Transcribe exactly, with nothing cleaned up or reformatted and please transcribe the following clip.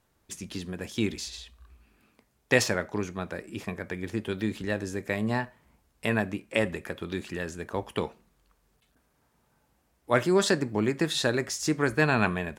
μυστικής μεταχείρισης. Τέσσερα κρούσματα είχαν καταγγελθεί το δύο χιλιάδες δεκαεννιά έναντι έντεκα το δύο χιλιάδες δεκαοκτώ. Ο αρχηγός της αντιπολίτευσης Αλέξης Τσίπρας δεν αναμένεται